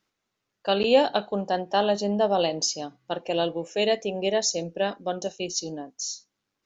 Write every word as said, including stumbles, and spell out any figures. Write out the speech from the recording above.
Calia acontentar la gent de València, perquè l'Albufera tinguera sempre bons aficionats.